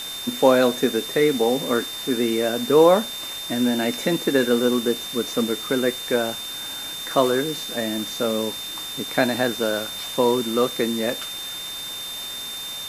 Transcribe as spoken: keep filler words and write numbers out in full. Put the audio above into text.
foil to the table or to the uh, door, and then I tinted it a little bit with some acrylic uh, colors, and so it kind of has a faux look, and yet